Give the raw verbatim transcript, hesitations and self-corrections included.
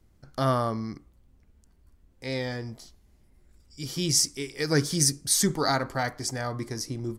Um, and he's it, like he's super out of practice now because he moved